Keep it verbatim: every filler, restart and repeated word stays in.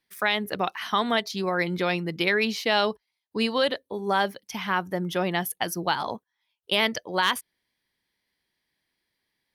friends about how much you are enjoying the Dairy Show. We would love to have them join us as well. And last